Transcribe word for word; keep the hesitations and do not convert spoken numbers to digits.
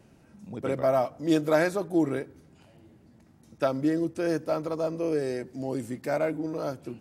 Muy preparado. preparado. Mientras eso ocurre, también ustedes están tratando de modificar algunas estructuras